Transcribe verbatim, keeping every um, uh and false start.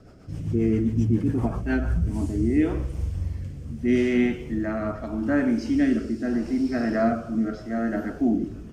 del Instituto Pasteur de Montevideo, de la Facultad de Medicina y el Hospital de Clínicas de la Universidad de la República.